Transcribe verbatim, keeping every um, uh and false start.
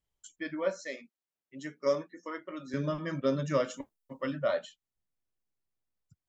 superior a cem, indicando que foi produzido uma membrana de ótima qualidade.